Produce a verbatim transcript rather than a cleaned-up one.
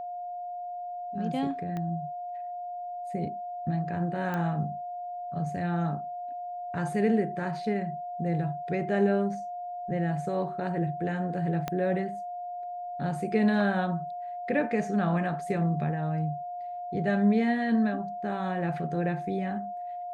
Así Mira, que sí, me encanta, o sea, hacer el detalle de los pétalos, de las hojas, de las plantas, de las flores. Así que nada, creo que es una buena opción para hoy. Y también me gusta la fotografía